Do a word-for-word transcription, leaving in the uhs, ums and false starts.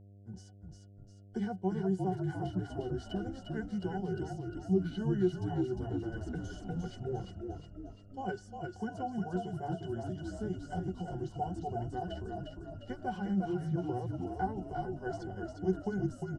They have buttery soft cashmere sweaters starting at fifty dollars, luxurious towels and bags, and so much more. Plus, Quince only works with factories that use safe, ethical, and responsible manufacturing. Get the high-end goods you love without the high price tags with Quince.